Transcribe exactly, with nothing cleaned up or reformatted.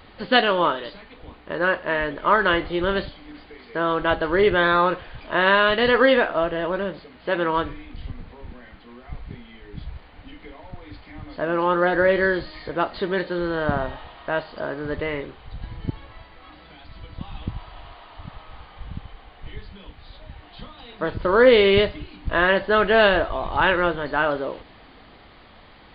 The second one. And, I, and R nineteen, Livingstone got the rebound. And then a rebound. Oh, that one is seven one. seven one Red Raiders. About two minutes into the, fast, uh, into the game. For three. And it's no good. Oh, I didn't realize my die was over.